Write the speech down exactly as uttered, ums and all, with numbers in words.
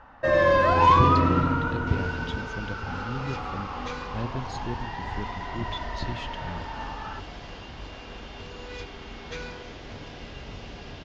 Der Bärchen von der Familie von Ravenswood, die führten gut zig Tage.